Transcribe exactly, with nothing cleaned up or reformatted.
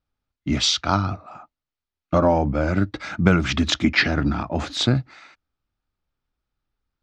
je skála. Robert byl vždycky černá ovce